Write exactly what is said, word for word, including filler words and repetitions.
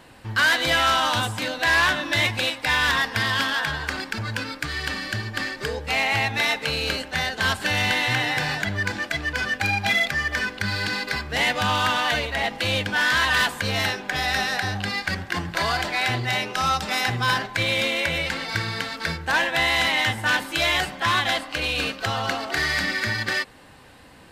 Adiós, ciudad mexicana, tú que me viste nacer, me voy de ti para siempre, porque tengo que partir. Tal vez así estará escrito